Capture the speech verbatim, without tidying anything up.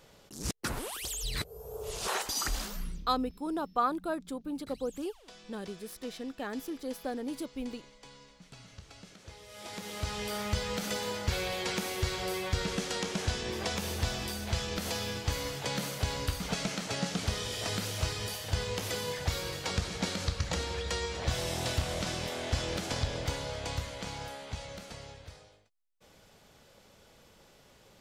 ఆమెకు నా pan card చూపించకపోతే నా రిజిస్ట్రేషన్ క్యాన్సిల్ చేస్తానని చెప్పింది.